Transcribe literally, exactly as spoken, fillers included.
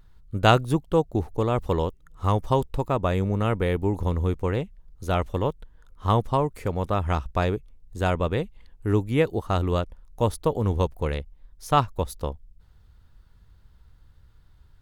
দাগযুক্ত কোষকলাৰ ফলত হাঁওফাঁওত থকা বায়ুমোনাৰ বেৰবোৰ ঘন হৈ পৰে, যাৰ ফলত হাঁওফাঁওৰ ক্ষমতা হ্ৰাস পায় যাৰ বাবে ৰোগীয়ে উশাহ লোৱাত কষ্ট অনুভৱ কৰে (শ্বাসকষ্ট)।